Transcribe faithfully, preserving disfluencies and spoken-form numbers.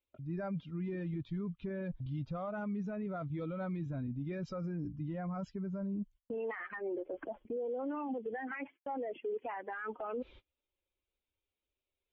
دیدم روی یوتیوب که گیتار هم میزنی و ویولون هم میزنی. دیگه ساز دیگه هم هست که بزنی؟ نه همین دو تا. ویولون رو حدوداً هشت سال شروع کردم کار.